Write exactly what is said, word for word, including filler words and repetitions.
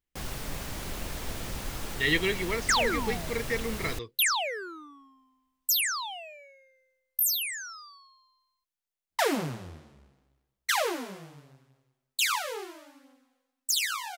Ya, yo creo que igual así como que podéis corretearlo un rato.